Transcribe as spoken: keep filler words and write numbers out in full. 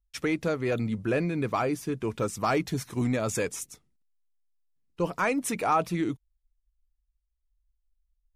Später werden die blendende Weiße durch das weites Grüne ersetzt. Durch einzigartige